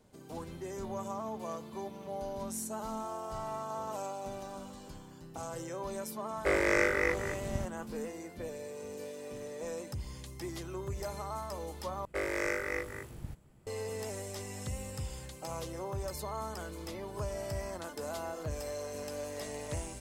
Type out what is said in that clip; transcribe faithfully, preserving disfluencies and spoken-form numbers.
Unde wahawa kumosa ayo ya swana baby bilu ya hao kwa ayo ya swana niwe na dale